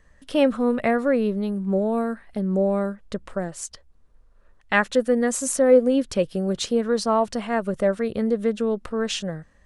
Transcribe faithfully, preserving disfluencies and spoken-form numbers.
He came home every evening more and more depressed. After the necessary leave-taking which he had resolved to have with every individual parishioner,